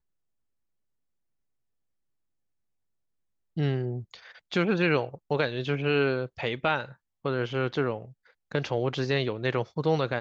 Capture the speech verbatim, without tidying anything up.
嗯，就是这种，我感觉就是陪伴，或者是这种跟宠物之间有那种互动的感。